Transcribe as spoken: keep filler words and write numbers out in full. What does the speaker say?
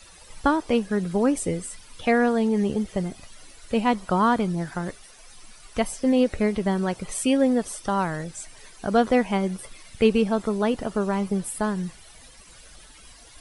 thought they heard voices caroling in the infinite. They had God in their hearts. Destiny appeared to them like a ceiling of stars. Above their heads they beheld the light of a rising sun.